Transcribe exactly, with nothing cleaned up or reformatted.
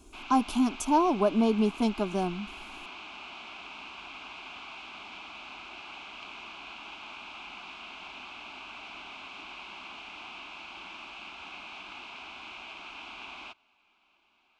I can't tell what made me think of them.